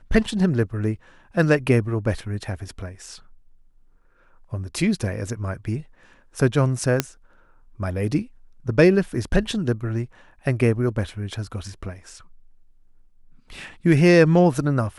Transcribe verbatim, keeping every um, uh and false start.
pension him liberally, and let Gabriel Betteridge have his place. On the Tuesday, as it might be, Sir John says, "My lady, the bailiff is pensioned liberally, and Gabriel Betteridge has got his place." You hear more than enough